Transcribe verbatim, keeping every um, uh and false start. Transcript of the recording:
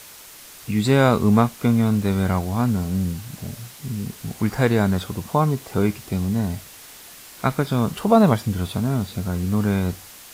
유재하 음악경연대회라고 하는 뭐, 울타리 안에 저도 포함이 되어 있기 때문에 아까 저 초반에 말씀드렸잖아요. 제가 이 노래